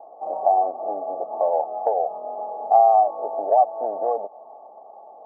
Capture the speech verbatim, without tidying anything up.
Uh, easy to pull. Uh, if you watch and enjoy the